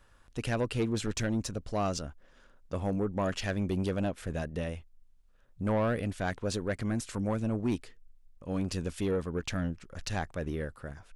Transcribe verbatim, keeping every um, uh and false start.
The cavalcade was returning to the plaza, the homeward march having been given up for that day. Nor, in fact, was it recommenced for more than a week, owing to the fear of a return attack by the aircraft.